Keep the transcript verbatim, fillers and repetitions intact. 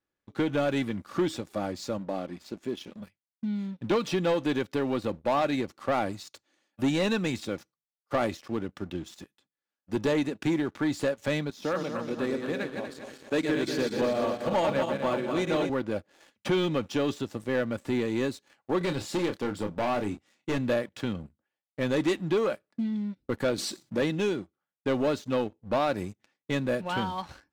who could not even crucify somebody sufficiently. Mm. And don't you know that if there was a body of Christ, the enemies of Christ would have produced it? The day that Peter preached that famous sermon on the day of Pentecost, they could have said, well, come on, everybody, we know where the tomb of Joseph of Arimathea is. We're going to see if there's a body in that tomb. And they didn't do it mm. because they knew there was no body in that wow. tomb.